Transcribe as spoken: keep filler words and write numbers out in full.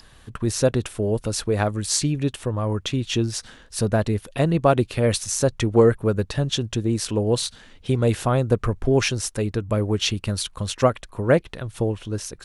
We set it forth as we have received it from our teachers, so that if anybody cares to set to work with attention to these laws, he may find the proportions stated by which he can construct correct and faultless